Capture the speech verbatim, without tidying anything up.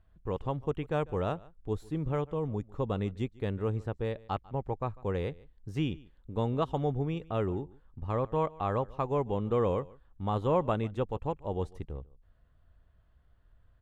প্ৰথম শতিকাৰ পৰা পশ্চিম ভাৰতৰ মুখ্য বাণিজ্যিক কেন্দ্ৰ হিচাপে আত্মপ্ৰকাশ কৰে, যি গংগা সমভূমি আৰু ভাৰতৰ আৰব সাগৰ বন্দৰৰ মাজৰ বাণিজ্য পথত অৱস্থিত।